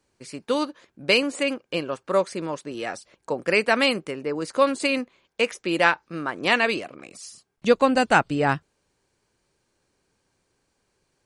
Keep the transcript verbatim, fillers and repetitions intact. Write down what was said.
vencen en los próximos días. Concretamente, el de Wisconsin expira mañana viernes. Yoconda Tapia.